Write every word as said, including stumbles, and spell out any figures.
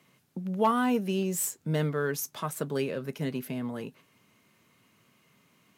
why these members, possibly of the Kennedy family,